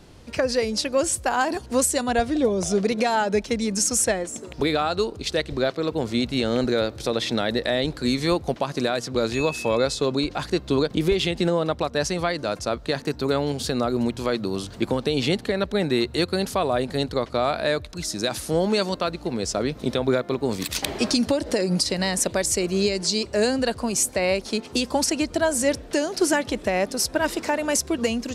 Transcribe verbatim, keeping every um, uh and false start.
Gente, gostaram? Você é maravilhoso. Obrigada, querido. Sucesso. Obrigado, Steck Bra, pelo convite. Andra, pessoal da Schneider. É incrível compartilhar esse Brasil afora sobre arquitetura e ver gente no, na plateia sem vaidade, sabe? Porque a arquitetura é um cenário muito vaidoso. E quando tem gente querendo aprender, eu querendo falar e querendo trocar, é o que precisa. É a fome e a vontade de comer, sabe? Então, obrigado pelo convite. E que importante, né? Essa parceria de Andra com Steck e conseguir trazer tantos arquitetos para ficarem mais por dentro